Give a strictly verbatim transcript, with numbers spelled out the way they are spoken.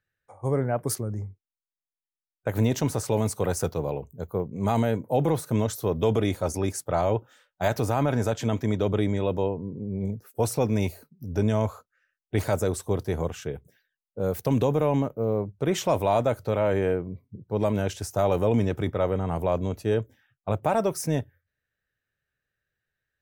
hovorili naposledy? Tak v niečom sa Slovensko resetovalo. Ako máme obrovské množstvo dobrých a zlých správ a ja to zámerne začínam tými dobrými, lebo v posledných dňoch prichádzajú skôr tie horšie. V tom dobrom prišla vláda, ktorá je podľa mňa ešte stále veľmi nepripravená na vládnutie, ale paradoxne